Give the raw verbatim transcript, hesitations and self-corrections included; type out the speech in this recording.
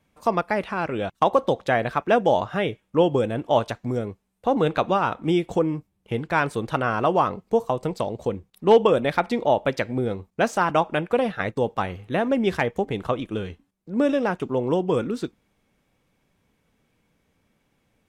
เข้ามาใกล้ท่าเรือเขาก็ตกใจนะครับแล้วบอกให้โรเบิร์ตนั้นออกจากเมืองเพราะเหมือนกับว่ามีคนเห็นการสนทนาระหว่างพวกเขาทั้งสองคนโรเบิร์ตนะครับจึงออกไปจากเมืองและซาด็อกนั้นก็ได้หายตัวไปและไม่มีใครพบเห็นเขาอีกเลยเมื่อเรื่องราวจบลงโรเบิร์ตรู้สึก